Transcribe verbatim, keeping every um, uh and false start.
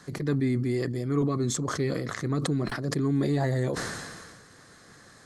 كده بي بي بيعملوا بقى بينصبوا خي- خيماتهم والحاجات اللي هم ايه هيهيئوا